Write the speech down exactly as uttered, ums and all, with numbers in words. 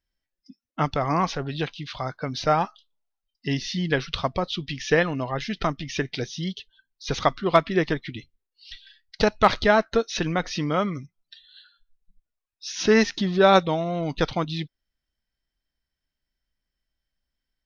un par un, ça veut dire qu'il fera comme ça. Et ici, il n'ajoutera pas de sous-pixel, on aura juste un pixel classique. Ça sera plus rapide à calculer. quatre par quatre, c'est le maximum. C'est ce qu'il y a dans quatre-vingt-dix-huit